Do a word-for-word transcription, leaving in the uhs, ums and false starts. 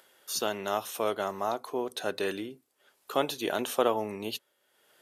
Sein Nachfolger Marco Tardelli konnte die Anforderungen nicht